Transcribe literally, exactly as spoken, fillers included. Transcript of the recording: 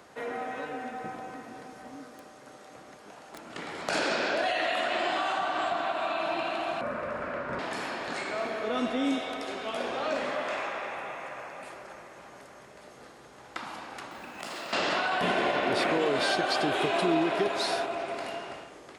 The score is sixty for two wickets.